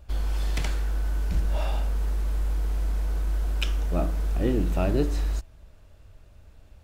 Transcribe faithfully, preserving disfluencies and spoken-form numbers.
Well, I didn't find it.